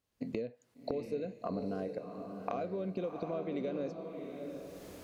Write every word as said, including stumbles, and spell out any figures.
කෝසල අමරනායක ආයුබෝවන් කියලා ඔබතුමා පිළිගන්නවා